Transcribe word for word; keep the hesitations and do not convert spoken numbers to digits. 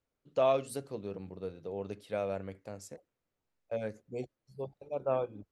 Daha ucuza kalıyorum burada dedi. Orada kira vermektense. Evet. beş yıldızlı oteller daha ucuz.